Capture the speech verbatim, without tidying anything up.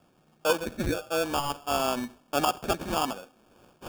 Özellikle ıı, ma, um, madde kampilamada.